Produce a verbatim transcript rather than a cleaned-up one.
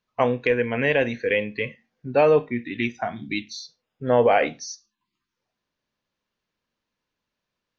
aunque de manera diferente, dado que utilizan bits, no bytes.